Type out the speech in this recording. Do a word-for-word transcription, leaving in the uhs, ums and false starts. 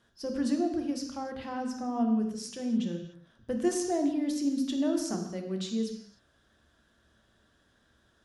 So presumably his card has gone with the stranger. But this man here seems to know something which he is